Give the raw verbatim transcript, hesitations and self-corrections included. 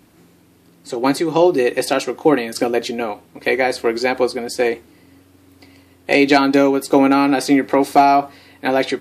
So once you hold it, it starts recording. It's going to let you know. Okay, guys? For example, it's going to say, hey, John Doe, what's going on? I seen your profile, and I liked your